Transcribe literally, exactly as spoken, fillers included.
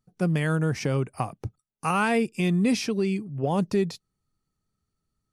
the Mariner showed up. I initially wanted